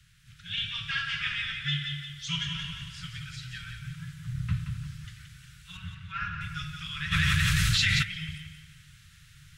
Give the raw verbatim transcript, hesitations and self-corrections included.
L'importante è che arrivi qui. Subito, subito, signore. Oh, guardi, dottore.